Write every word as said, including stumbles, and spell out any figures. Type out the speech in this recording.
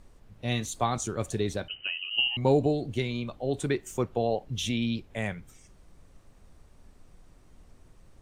and sponsor of today's episode, Mobile Game Ultimate Football G M.